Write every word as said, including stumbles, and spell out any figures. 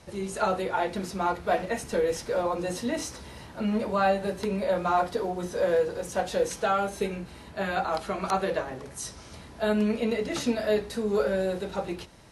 These are the items marked by an asterisk uh, on this list, um, while the thing uh, marked with uh, such a star thing uh, are from other dialects. Um, in addition uh, to uh, the public